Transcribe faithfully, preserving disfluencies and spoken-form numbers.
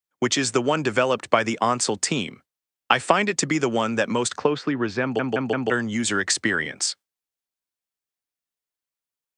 which is the one developed by the Onsel team. I find it to be the one that most closely resembles modern user experience.